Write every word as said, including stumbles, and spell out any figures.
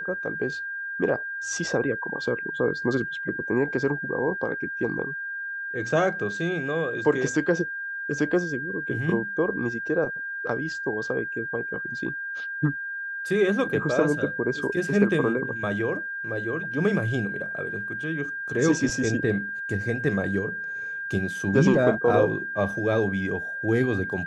acá, tal vez, mira, sí sabría cómo hacerlo, ¿sabes? No sé si me explico, tenía que ser un jugador para que entiendan, Exacto, sí, no, es porque que... estoy casi, estoy casi seguro que el ujú. productor ni siquiera ha visto o sabe qué es Minecraft en sí. Sí, es lo Y que justamente pasa. por Es eso que es es el gente problema. mayor, mayor. Yo me imagino, mira, a ver, escuché, yo Sí, creo que sí, es sí, sí, gente, que es gente mayor que en su ya vida ha, cincuentona. ha jugado videojuegos de computadora